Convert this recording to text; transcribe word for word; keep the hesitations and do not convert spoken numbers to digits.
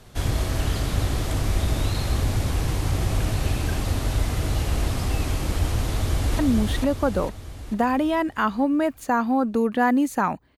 ᱢᱩᱥᱞᱟᱹ ᱠᱚᱫᱚ ᱫᱟᱲᱮᱭᱟᱱ ᱟᱦᱚᱢᱢᱮᱫ ᱥᱟᱦᱚ ᱫᱩᱨᱨᱟᱱᱤ ᱥᱟᱣ